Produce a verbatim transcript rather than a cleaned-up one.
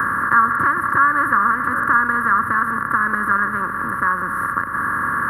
Our tenth time is, our hundredth time is, our thousandth time is, I don't think the thousandth is like